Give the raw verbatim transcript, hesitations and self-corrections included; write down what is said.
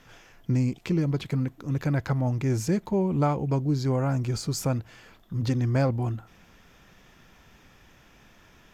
ni kile ambacho kinaonekana kama ongezeko la ubaguzi wa rangi hususan mjini Melbourne.